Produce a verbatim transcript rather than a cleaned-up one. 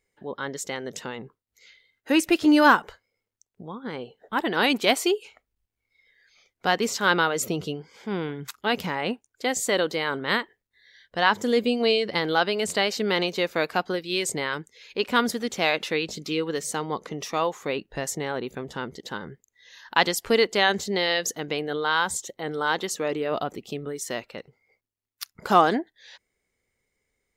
will understand the tone. Who's picking you up? Why? I don't know, Jessie? By this time I was thinking, hmm, okay, just settle down, Matt. But after living with and loving a station manager for a couple of years now, it comes with the territory to deal with a somewhat control freak personality from time to time. I just put it down to nerves and being the last and largest rodeo of the Kimberley circuit. Con,